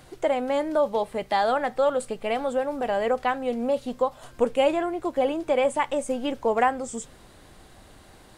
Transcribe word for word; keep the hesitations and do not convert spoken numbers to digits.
tremendo bofetadón a todos los que queremos ver un verdadero cambio en México, porque a ella lo único que le interesa es seguir cobrando sus